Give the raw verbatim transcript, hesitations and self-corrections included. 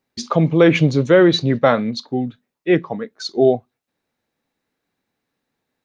compilations of various new bands called earcomics or